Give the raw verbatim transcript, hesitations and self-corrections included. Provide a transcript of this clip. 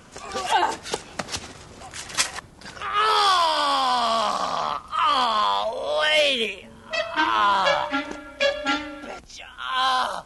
Ah, ah, lady. Ah, bitch. Ah.